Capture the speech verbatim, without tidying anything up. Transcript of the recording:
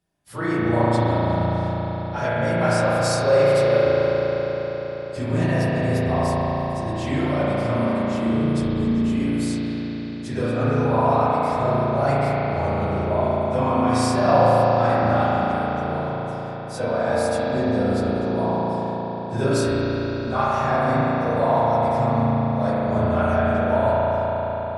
Free and belongs to no one. I have made myself a slave to everyone, to win as many as possible. To the Jew, I become like a Jew to win the Jews. To those under the law, I become like one under the law, though I myself I am not under the law, so as to win those under the law. To those who not having the law, I become like one not having the law,